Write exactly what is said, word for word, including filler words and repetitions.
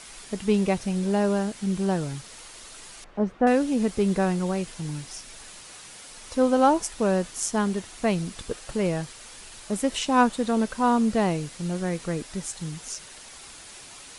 had been getting lower and lower, as though he had been going away from us, till the last words sounded faint but clear, as if shouted on a calm day from a very great distance.